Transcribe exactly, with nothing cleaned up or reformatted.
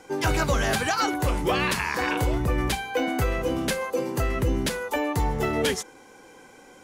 Jag kan vara överallt! Wow!